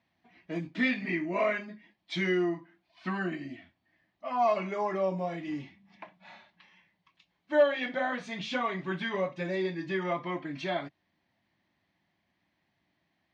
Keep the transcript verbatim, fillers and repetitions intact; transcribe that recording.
and pin me. One, two, three. Oh, Lord Almighty. Very embarrassing showing for Doo-Wop today in the Doo-Wop Open Challenge.